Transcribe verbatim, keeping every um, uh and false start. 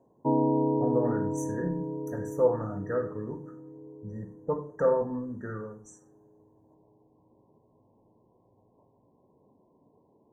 Pendant le lycée, elle forme un girl group, les Poptown Girls.